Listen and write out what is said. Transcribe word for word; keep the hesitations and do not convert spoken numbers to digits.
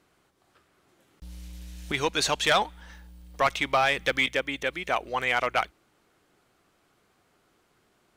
We hope this helps you out. Brought to you by w w w dot one a auto dot com.